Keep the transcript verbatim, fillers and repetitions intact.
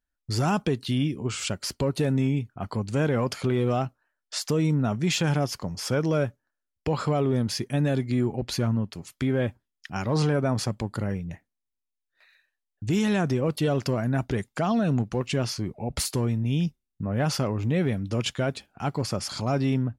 V zápätí, už však spotený, ako dvere od chlieva, stojím na vyšehradskom sedle, pochvaľujem si energiu obsiahnutú v pive a rozhliadam sa po krajine. Výhľad je odtiaľto aj napriek kalnému počasiu obstojný, no ja sa už neviem dočkať, ako sa schladím